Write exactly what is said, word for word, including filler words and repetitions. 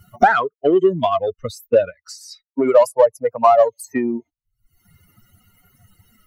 about older model prosthetics. We would also like to make a model to